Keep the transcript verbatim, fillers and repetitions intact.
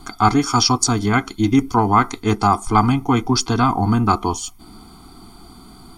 Harri-jasotzaileak idi probak eta flamenkoa ikustera omen datoz.